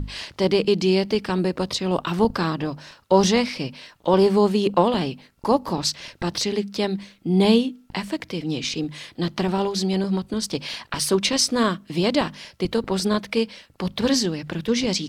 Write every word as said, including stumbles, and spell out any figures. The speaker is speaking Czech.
Tedy i diety, kam by patřilo avokádo, ořechy, olivový olej, kokos, patřily k těm nejefektivnějším na trvalou změnu hmotnosti. A současná věda tyto poznatky potvrzuje, protože říká,